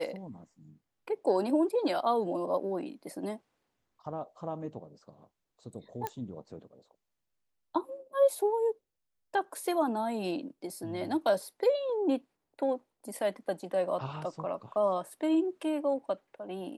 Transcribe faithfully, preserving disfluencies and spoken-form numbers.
そうなんですね。結構日本人には合うものが多いですね。辛、辛めとかですか？それとも香辛料が強いとかですか？あんまりそういった癖はないですね。なんうん。かスペインに統治されてた時代があっああ、たからそっか。か、スペイン系が多かったり、